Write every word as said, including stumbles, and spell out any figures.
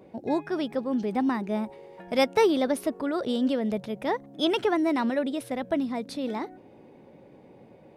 ஊக்குவிக்கவும் விதமாக இரத்த இலவச குழு இயங்கி வந்துட்டு இருக்கு. இன்னைக்கு வந்து நம்மளுடைய சிறப்பு நிகழ்ச்சியில